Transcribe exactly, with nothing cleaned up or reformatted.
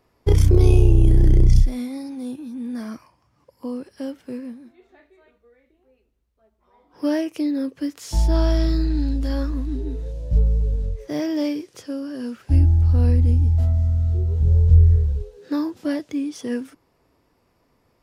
With me listening now or ever. Waking up at sundown. They're late to every party. Nobody's ever